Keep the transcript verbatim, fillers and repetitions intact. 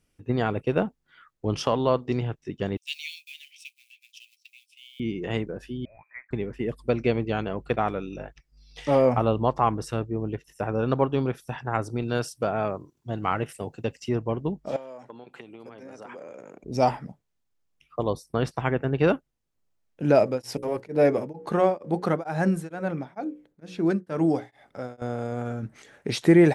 الدنيا على كده. وان شاء الله الدنيا هت يعني في هيبقى في ممكن يبقى في اقبال جامد يعني او كده على ال... اه. على المطعم بسبب يوم الافتتاح ده، لان برضو يوم الافتتاح احنا عازمين ناس بقى من معارفنا وكده كتير برضو، اه، فممكن اليوم هيبقى فالدنيا زحمة. تبقى زحمة. خلاص ناقصنا حاجة تاني كده. لا بس هو كده يبقى بكرة، بكرة بقى هنزل أنا المحل ماشي، وأنت روح آه اشتري